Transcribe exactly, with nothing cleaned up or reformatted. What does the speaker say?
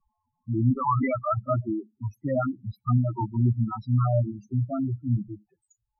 Liburu horiek artatu ostean, Espainiako Polis Nazionalaren hizkuntzan utzi dituzte.